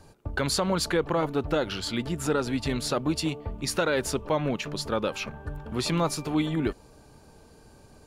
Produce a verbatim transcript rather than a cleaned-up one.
«Комсомольская правда» также следит за развитием событий и старается помочь пострадавшим. восемнадцатого июля